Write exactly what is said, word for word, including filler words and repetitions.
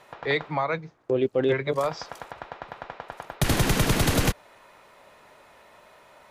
एक मारा गोली पड़ी पेड़ के पास।